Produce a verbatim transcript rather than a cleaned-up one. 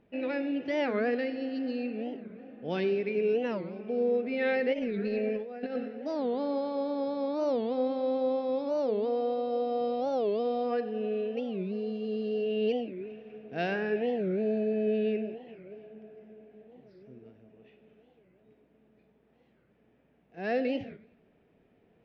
أنعمت عليهم غير المغضوب عليهم ولا الضالين آمين. ألف